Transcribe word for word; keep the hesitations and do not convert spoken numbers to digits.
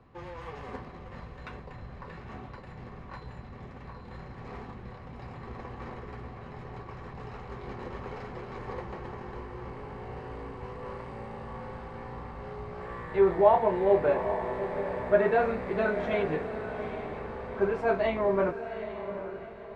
It was wobbling a little bit, but it doesn't it doesn't change it because this has angular momentum.